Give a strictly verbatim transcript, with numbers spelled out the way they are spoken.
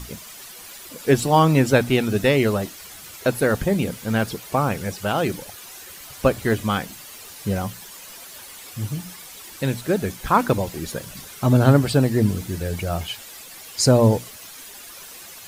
As long as at the end of the day you're like, that's their opinion, and that's fine, that's valuable. But here's mine, you know? Mm-hmm. And it's good to talk about these things. I'm in one hundred percent agreement with you there, Josh. So